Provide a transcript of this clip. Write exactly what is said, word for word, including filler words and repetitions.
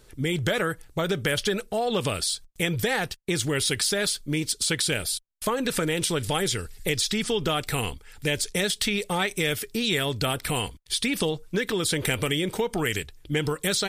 made better by the best in all of us. And that is where success meets success. Find a financial advisor at Stifel dot com. That's S T I F E L dot com. Stifel, Nicholas and Company, Incorporated. Member S I